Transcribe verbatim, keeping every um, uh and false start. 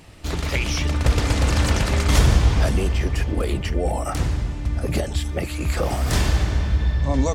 Patient. I need you to wage war against Mexico. I'm